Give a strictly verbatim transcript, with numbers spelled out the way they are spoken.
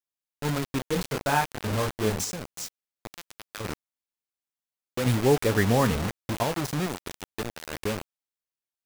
only he lives the fact of the Northwind since. When he woke every morning, he always knew that he didn't again.